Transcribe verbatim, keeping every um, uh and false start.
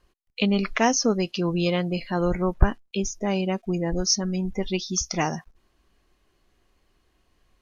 En el caso de que hubieran dejado ropa, esta era cuidadosamente registrada.